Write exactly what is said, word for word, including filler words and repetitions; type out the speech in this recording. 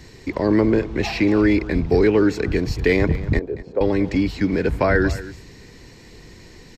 The armament, machinery, and boilers against damp, and installing dehumidifiers.